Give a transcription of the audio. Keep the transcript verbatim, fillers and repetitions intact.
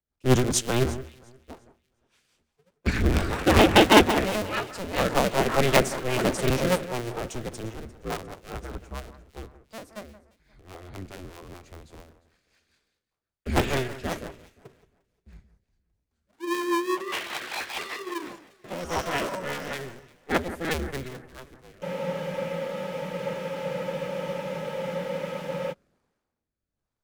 Can you do the screen? When he gets, when he gets injured, when Archer gets injured. I'm done watching as well.